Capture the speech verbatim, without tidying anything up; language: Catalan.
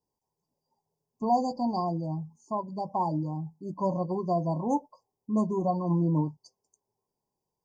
Ple de canalla, foc de palla i correguda de ruc no duren un minut.